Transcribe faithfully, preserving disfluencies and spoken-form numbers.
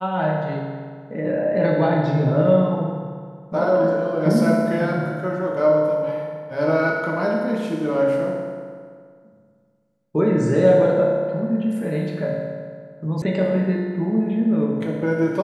é, era Guardião. Ah, eu, eu- essa época é a época que eu jogava também. Era a época mais divertida, eu acho. Ó. Pois é, agora tá tudo diferente, cara. Eu não sei que aprender tudo de Tem novo. que aprender